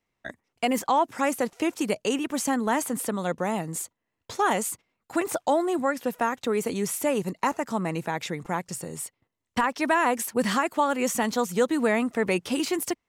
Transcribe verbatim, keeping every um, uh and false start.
And is all priced at fifty to eighty percent less than similar brands. Plus, Quince only works with factories that use safe and ethical manufacturing practices. Pack your bags with high-quality essentials you'll be wearing for vacations to